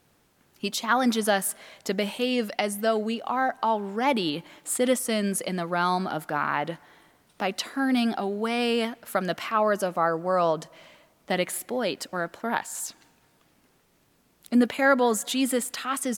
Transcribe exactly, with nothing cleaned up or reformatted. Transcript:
He challenges us to behave as though we are already citizens in the realm of God by turning away from the powers of our world that exploit or oppress. In the parables, Jesus tosses